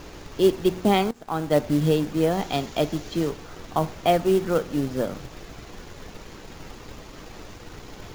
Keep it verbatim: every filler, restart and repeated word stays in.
It depends on the behavior and attitude of every road user.